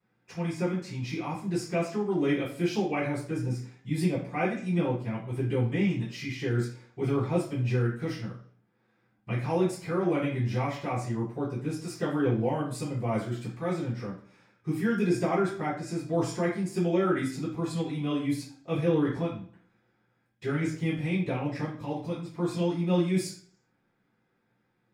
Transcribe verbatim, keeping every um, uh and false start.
twenty seventeen, she often discussed or relayed official White House business using a private email account with a domain that she shares with her husband, Jared Kushner. My colleagues Carol Leonnig and Josh Dossie report that this discovery alarmed some advisors to President Trump, who feared that his daughter's practices bore striking similarities to the personal email use of Hillary Clinton. During his campaign, Donald Trump called Clinton's personal email use